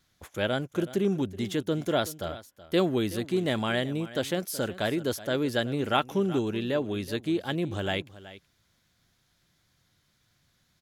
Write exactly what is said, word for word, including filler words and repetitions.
सॉफ्टवॅरांत कृत्रीम बुद्धीचें तंत्र आसता, तें वैजकी नेमाळ्यांनी तशेंच सरकारी दस्तावेजांनी राखून दवरिल्ल्या वैजकी आनी भलायकी